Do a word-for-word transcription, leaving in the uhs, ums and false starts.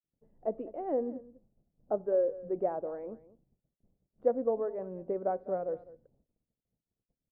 At the end of the, the gathering, Jeffrey Goldberg and David Axelrod are